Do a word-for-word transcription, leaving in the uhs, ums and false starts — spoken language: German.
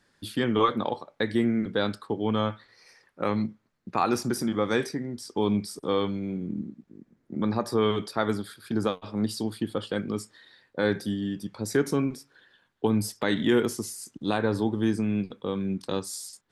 vielen Leuten auch erging während Corona, ähm, war alles ein bisschen überwältigend und ähm, man hatte teilweise für viele Sachen nicht so viel Verständnis, äh, die, die passiert sind. Und bei ihr ist es leider so gewesen, ähm, dass